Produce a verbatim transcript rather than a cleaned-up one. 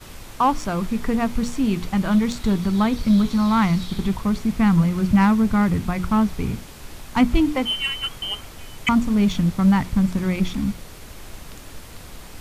Also, he could have perceived and understood the light in which an alliance with the De Courcy family was now regarded by Crosbie. I think that consolation from that consideration.